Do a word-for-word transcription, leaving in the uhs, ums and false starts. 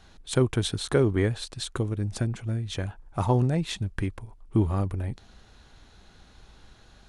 Soto scovius discovered in Central Asia a whole nation of people who hibernate.